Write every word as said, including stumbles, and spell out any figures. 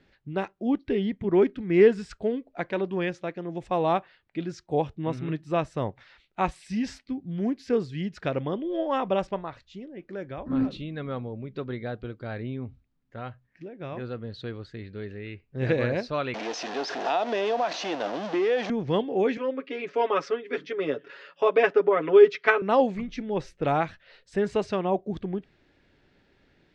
na U T I por oito meses com aquela doença lá que eu não vou falar, porque eles cortam nossa uhum. monetização. Assisto muito seus vídeos, cara. Manda um abraço pra Martina aí, que legal. Martina, cara. Meu amor, muito obrigado pelo carinho, tá? Que legal. Deus abençoe vocês dois aí. É. Agora é só alegria, se Deus quiser. Amém, ô Martina. Um beijo. Vamos, hoje vamos aqui, informação e divertimento. Roberta, boa noite. Canal Vim Te Mostrar. Sensacional, curto muito.